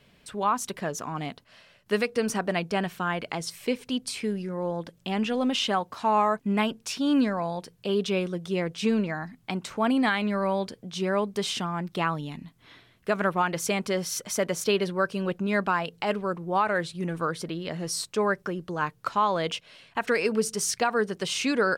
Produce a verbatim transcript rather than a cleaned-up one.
swastikas on it. The victims have been identified as fifty-two-year-old Angela Michelle Carr, nineteen-year-old A J Laguerre Junior, and twenty-nine-year-old Gerald Deshawn Gallion. Governor Ron DeSantis said the state is working with nearby Edward Waters University, a historically black college, after it was discovered that the shooter